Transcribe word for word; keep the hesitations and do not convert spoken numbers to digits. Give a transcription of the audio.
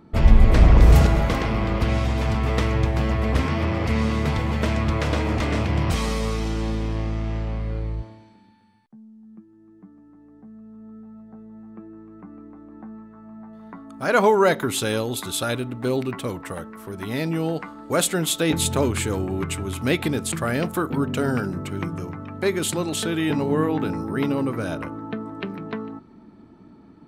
Idaho Wrecker Sales decided to build a tow truck for the annual Western States Tow Show, which was making its triumphant return to the biggest little city in the world in Reno, Nevada.